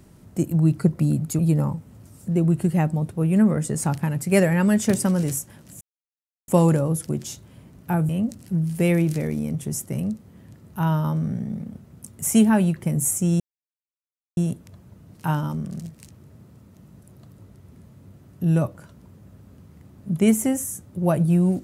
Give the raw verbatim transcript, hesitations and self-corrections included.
we could be, you know, that we could have multiple universes all kind of together. And I'm going to share some of these photos, which are very, very interesting. Um, see how you can see um, look, this is what you